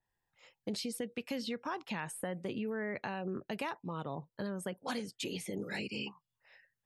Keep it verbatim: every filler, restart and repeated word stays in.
And she said, because your podcast said that you were um, a Gap model. And I was like, what is Jason writing?